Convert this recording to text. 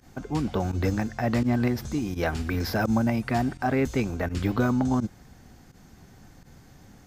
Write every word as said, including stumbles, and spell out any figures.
untung dengan adanya Lesti yang bisa menaikkan rating dan juga mengontrol